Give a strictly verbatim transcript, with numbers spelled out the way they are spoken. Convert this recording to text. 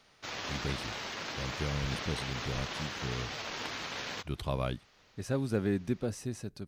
C'est une espèce d'impératif euh, de travail. Et ça, vous avez dépassé cette